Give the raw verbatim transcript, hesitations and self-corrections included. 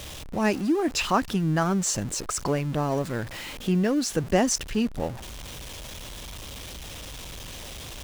"Why, you are talking nonsense," exclaimed Oliver. "He knows the best people."